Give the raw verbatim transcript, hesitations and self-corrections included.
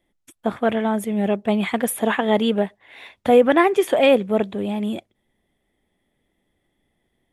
استغفر الله العظيم يا رب، يعني حاجة الصراحة غريبة. طيب انا عندي سؤال برضو يعني.